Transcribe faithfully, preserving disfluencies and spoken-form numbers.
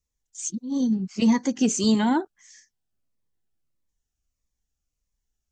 Sí, fíjate que sí, ¿no?